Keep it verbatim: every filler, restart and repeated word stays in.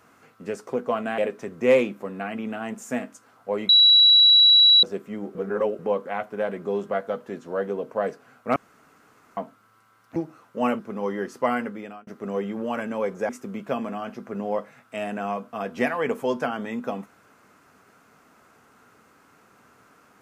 You just click on that, get it today for ninety-nine cents. Or you, if you a notebook after that, it goes back up to its regular price. But I'm, you want an entrepreneur, you're aspiring to be an entrepreneur, you want to know exactly to become an entrepreneur and uh, uh, generate a full-time income.